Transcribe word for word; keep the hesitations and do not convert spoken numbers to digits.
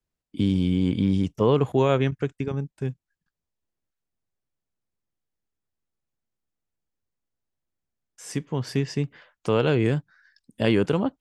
y, y todo lo jugaba bien prácticamente. Sí, pues sí, sí, toda la vida. Hay otro más